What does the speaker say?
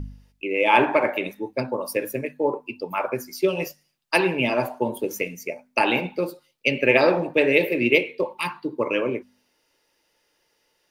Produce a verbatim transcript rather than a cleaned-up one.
ideal para quienes buscan conocerse mejor y tomar decisiones alineadas con su esencia. Talentos, entregado en un P D F directo a tu correo electrónico.